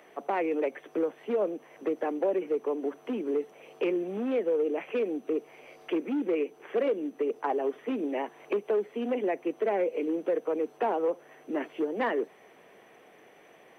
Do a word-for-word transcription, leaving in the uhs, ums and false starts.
apaguen la explosión de tambores de combustibles, el miedo de la gente que vive frente a la usina. Esta usina es la que trae el interconectado nacional